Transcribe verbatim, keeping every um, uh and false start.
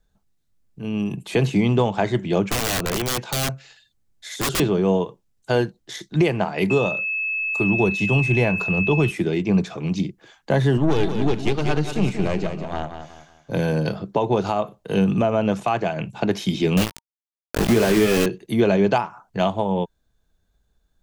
嗯，选体运动还是比较重要的，因为他十岁左右，他是练哪一个，可如果集中去练，可能都会取得一定的成绩。但是如果如果结合他的兴趣来讲的话，呃，包括他呃慢慢的发展他的体型越来越越来越大，然后